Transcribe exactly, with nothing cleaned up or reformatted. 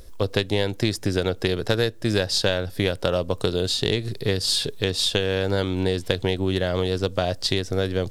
ott egy ilyen tíz-tizenöt éve, tehát egy tízessel fiatalabb a közönség, és, és nem néztek még úgy rám, hogy ez a bácsi, ez a negyven